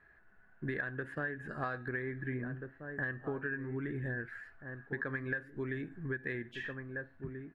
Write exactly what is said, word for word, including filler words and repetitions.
The undersides are grey-green and coated in woolly hairs, becoming less woolly with age.